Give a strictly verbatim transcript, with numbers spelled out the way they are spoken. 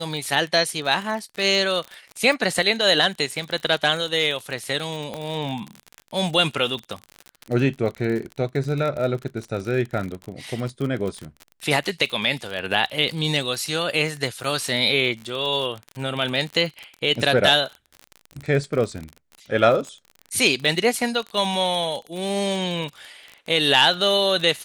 mis altas y bajas, pero siempre saliendo adelante, siempre tratando de ofrecer un, un, un buen producto. Oye, ¿y tú a qué, tú a qué es la- a lo que te estás dedicando? ¿Cómo, cómo es tu negocio? Fíjate, te comento, ¿verdad? Eh, mi negocio es de Frozen. Eh, yo normalmente he Espera, tratado, ¿qué es Frozen? ¿Helados? sí, vendría siendo como un helado de